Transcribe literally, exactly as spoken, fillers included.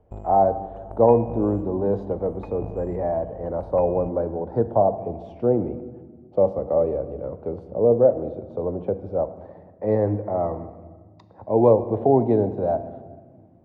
I'd gone through the list of episodes that he had, and I saw one labeled Hip Hop and Streaming. So I was like, oh yeah, you know, because I love rap music, so let me check this out. And, um, oh well, before we get into that,